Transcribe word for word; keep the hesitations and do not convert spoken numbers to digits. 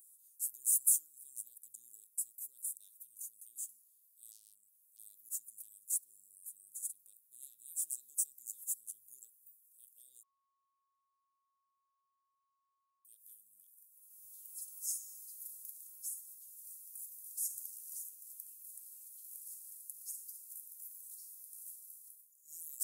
So there's some certain things you have to do to, to correct for that kind of truncation, um, uh, which you can kind of explore more if you're interested. But, but yeah, the answer is it looks like these auctioneers are good at, at all of Yep, there in the neck. Yes.